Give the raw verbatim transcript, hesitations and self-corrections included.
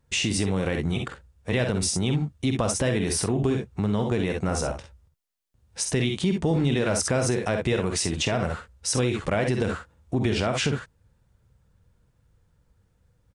зимой родник, рядом с ним и поставили срубы много лет назад. Старики помнили рассказы о первых сельчанах, своих прадедах, убежавших